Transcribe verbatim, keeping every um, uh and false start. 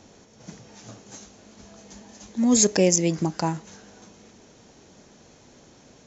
музыка из ведьмака